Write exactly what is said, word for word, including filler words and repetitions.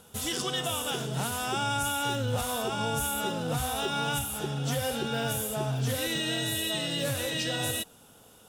میخونی با من الله جل و علا